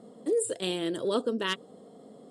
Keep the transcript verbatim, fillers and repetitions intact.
and welcome back